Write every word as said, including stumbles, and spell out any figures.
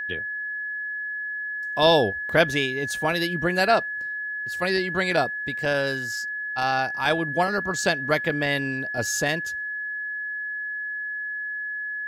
do. Oh, Krebsy, it's funny that you bring that up. It's funny that you bring it up because uh, I would one hundred percent recommend Ascent.